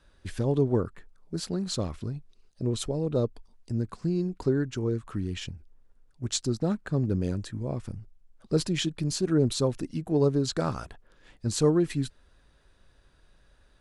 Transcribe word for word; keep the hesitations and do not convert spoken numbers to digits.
He fell to work, whistling softly, and was swallowed up in the clean, clear joy of creation, which does not come to man too often, lest he should consider himself the equal of his God, and so refuse